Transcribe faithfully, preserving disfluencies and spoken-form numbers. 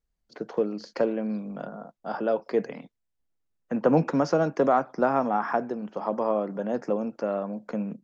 تدخل تكلم آه، اهلها وكده يعني. انت ممكن مثلا تبعت لها مع حد من صحابها البنات، لو انت ممكن